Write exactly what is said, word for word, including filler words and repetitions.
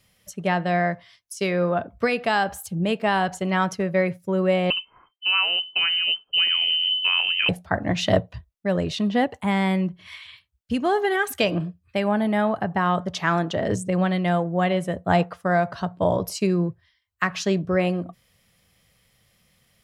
together, to breakups, to makeups, and now to a very fluid partnership relationship. And people have been asking, they want to know about the challenges. They want to know, what is it like for a couple to actually bring